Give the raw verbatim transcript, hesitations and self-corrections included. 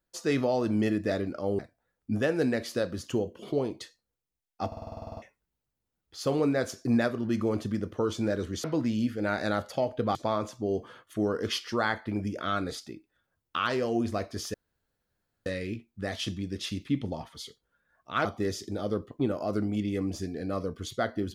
they've all admitted that and owned it, then the next step is to appoint a someone that's inevitably going to be the person that is, I believe, and, I, and I've talked about responsible for extracting the honesty. I always like to say, say that should be the chief people officer. I got this in other, you know, other mediums and, and other perspectives.